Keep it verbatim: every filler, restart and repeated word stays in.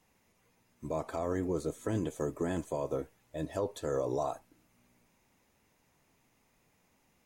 Bokhari was a friend of her grandfather and helped her a lot.